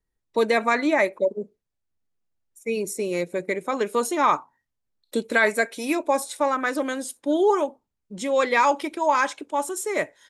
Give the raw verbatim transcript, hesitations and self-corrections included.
poder avaliar. E como- Sim, sim, aí foi o que ele falou. Ele falou assim, ó, tu traz aqui, eu posso te falar mais ou menos por de olhar o que que eu acho que possa ser.